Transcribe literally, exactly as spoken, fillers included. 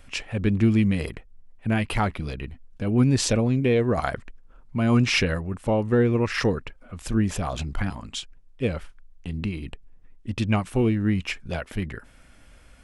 had been duly made, and I calculated that when the settling day arrived, my own share would fall very little short of three thousand pounds, if, indeed, it did not fully reach that figure.